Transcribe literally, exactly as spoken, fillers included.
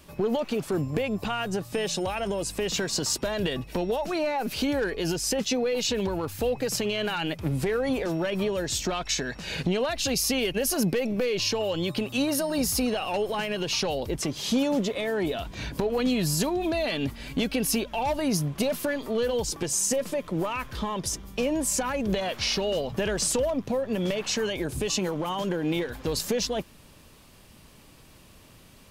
We're looking for big pods of fish. A lot of those fish are suspended. But what we have here is a situation where we're focusing in on very irregular structure. And you'll actually see it. This is Big Bay Shoal, and you can easily see the outline of the shoal. It's a huge area. But when you zoom in, you can see all these different little specific rock humps inside that shoal that are so important to make sure that you're fishing around or near. Those fish like